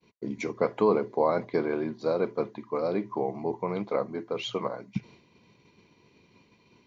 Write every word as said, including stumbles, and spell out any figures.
Il giocatore può anche realizzare particolari combo con entrambi i personaggi.